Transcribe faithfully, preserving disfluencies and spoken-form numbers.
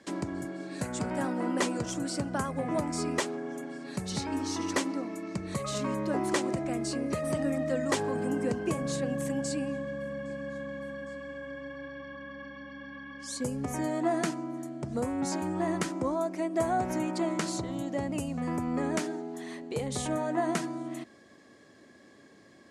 就当我没有出现，把我忘记，只是一时冲动，只是一段错误的感情，三个人的路口永远变成曾经。醒死了，梦醒了，我看到最真实的你们了，别说了。